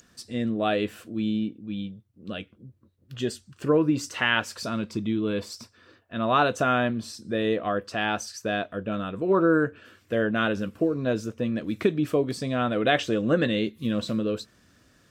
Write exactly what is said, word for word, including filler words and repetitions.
in life, we we like just throw these tasks on a to-do list, and a lot of times they are tasks that are done out of order. They're not as important as the thing that we could be focusing on that would actually eliminate, you know, some of those.